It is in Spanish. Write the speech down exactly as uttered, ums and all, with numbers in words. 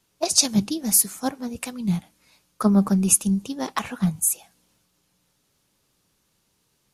Es llamativa su forma de caminar, como con distintiva arrogancia.